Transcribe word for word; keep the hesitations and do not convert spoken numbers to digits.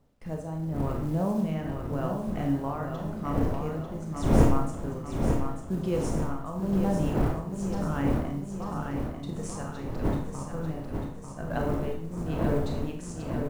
Because I know of no man of wealth and large and complicated business responsibilities who gives not only money, but time and time to the subject of the subject of elevating the ego to the ego